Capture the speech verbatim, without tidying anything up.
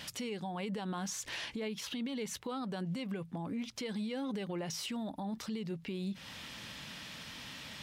Téhéran et Damas et a exprimé l'espoir d'un développement ultérieur des relations entre les deux pays.